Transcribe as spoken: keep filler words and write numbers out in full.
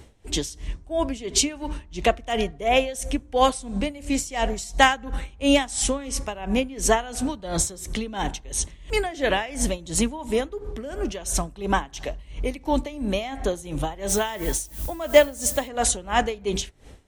com o objetivo de captar ideias que possam beneficiar o Estado em ações para amenizar as mudanças climáticas. Minas Gerais vem desenvolvendo o Plano de Ação Climática. Ele contém metas em várias áreas. Uma delas está relacionada à identificação